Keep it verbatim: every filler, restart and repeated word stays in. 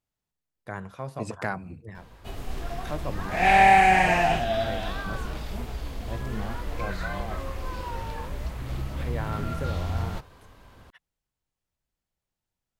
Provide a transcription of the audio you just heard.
การเข้าสอบมหาลัยนะครับเข้าสอบมหาลัยไปครับแล้วทีนี้เราก็พยายามที่จะแบบว่า